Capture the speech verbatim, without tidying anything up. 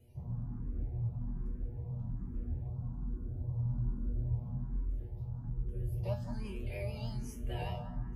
There's definitely areas that